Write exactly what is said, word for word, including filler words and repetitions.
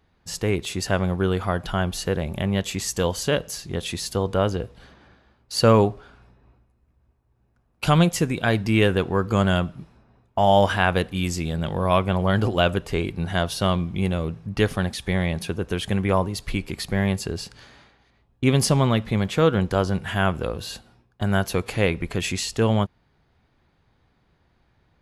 state. She's having a really hard time sitting, and yet she still sits, yet she still does it. So coming to the idea that we're going to all have it easy and that we're all going to learn to levitate and have some, you know, different experience, or that there's going to be all these peak experiences. Even someone like Pema Chodron doesn't have those, and that's okay, because she still wants